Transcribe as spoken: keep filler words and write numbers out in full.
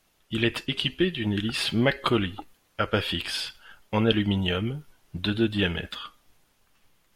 Il est équipé d'une hélice McCauley à pas fixe, en aluminium, de de diamètre.